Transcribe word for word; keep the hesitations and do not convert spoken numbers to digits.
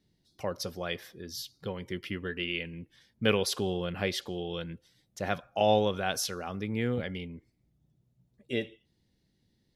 parts of life is going through puberty and middle school and high school, and to have all of that surrounding you. I mean, it,